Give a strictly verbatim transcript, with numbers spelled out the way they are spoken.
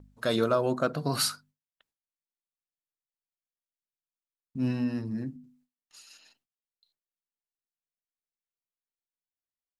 Cayó la boca a todos. Ujú.